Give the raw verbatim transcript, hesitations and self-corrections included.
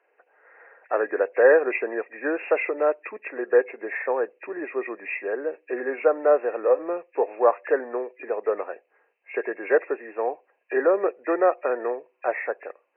Avec de la terre, le Seigneur Dieu façonna toutes les bêtes des champs et tous les oiseaux du ciel, et il les amena vers l'homme pour voir quel nom il leur donnerait. C'étaient des êtres vivants, et l'homme donna un nom à chacun.